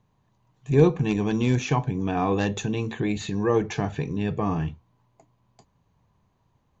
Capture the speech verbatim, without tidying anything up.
The opening of a new shopping mall led to an increase in road traffic nearby.